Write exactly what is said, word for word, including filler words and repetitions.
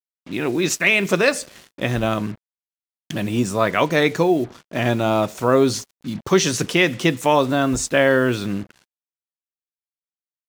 you know, we stand for this. And um, and he's like, okay, cool. And uh, throws, he pushes the kid. Kid falls down the stairs and